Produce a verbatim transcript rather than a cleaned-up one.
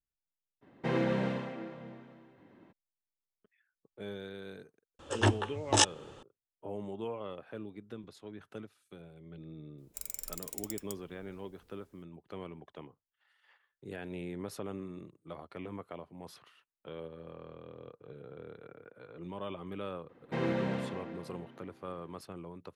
آآ الموضوع هو موضوع حلو جدًا، بس هو بيختلف من أنا وجهة نظري يعني إن هو بيختلف من مجتمع لمجتمع. يعني مثلًا لو هاكلّمك على في مصر آآ آآ المرأة العاملة بيبصوا لها بنظرة مختلفة مثلًا لو أنت